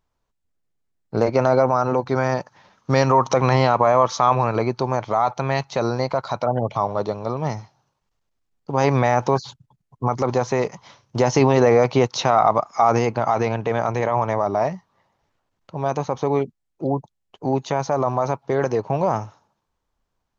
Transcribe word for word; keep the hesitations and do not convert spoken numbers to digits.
लेकिन अगर मान लो कि मैं मेन रोड तक नहीं आ पाया और शाम होने लगी, तो मैं रात में चलने का खतरा नहीं उठाऊंगा जंगल में। तो भाई मैं तो स- मतलब जैसे जैसे ही मुझे लगेगा कि अच्छा अब आधे आधे घंटे में अंधेरा होने वाला है, तो मैं तो सबसे कोई ऊंच ऊंचा सा लंबा सा पेड़ देखूंगा,